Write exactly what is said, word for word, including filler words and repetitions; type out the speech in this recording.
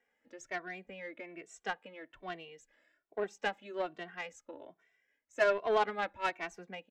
discover anything, you're going to get stuck in your twenties or stuff you loved in high school. So a lot of my podcast was making